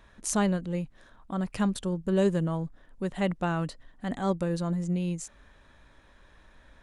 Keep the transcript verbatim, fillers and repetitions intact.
silently, on a campstool below the knoll, with head bowed and elbows on his knees.